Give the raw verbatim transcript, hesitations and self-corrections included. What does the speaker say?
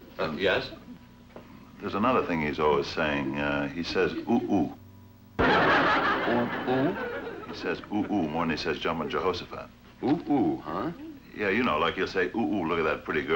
Um, yes? There's another thing he's always saying. Uh, he says, ooh, ooh. Ooh, ooh? He says, ooh, ooh, more than he says, jumping Jehoshaphat. Ooh, ooh, huh? Yeah, you know, like he'll say, ooh, ooh, look at that pretty girl.